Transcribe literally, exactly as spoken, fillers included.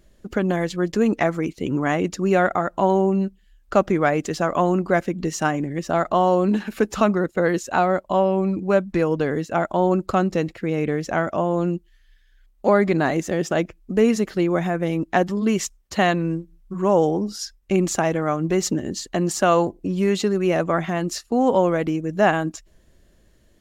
entrepreneurs, we're doing everything, right? We are our own copywriters, our own graphic designers, our own photographers, our own web builders, our own content creators, our own organizers. Like basically we're having at least ten roles inside our own business. And so usually we have our hands full already with that.